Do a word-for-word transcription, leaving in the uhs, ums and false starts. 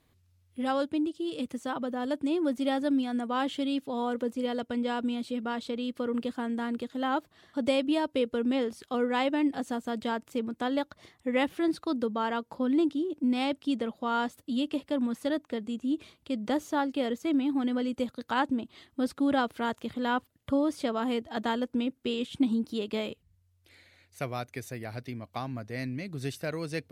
रावलपिंडी की एहतसाब अदालत ने वज़ीर-ए-आज़म मियां नवाज शरीफ और वज़ीर आला पंजाब मियां शहबाज शरीफ और उनके ख़ानदान के खिलाफ हुदैबिया पेपर मिल्स और रायबंड असासा जात से मुतल्लिक रेफरेंस को दोबारा खोलने की नैब की दरख्वास्त ये कहकर मुस्तरद कर दी थी कि दस साल के अरसे में होने वाली तहक़ीक़ात में मज़कूरा अफराद के खिलाफ ठोस शवाहिद अदालत में पेश नहीं किए गए। सवात के सयाहती मकाम मदैन में गुज़िश्ता रोज़ एक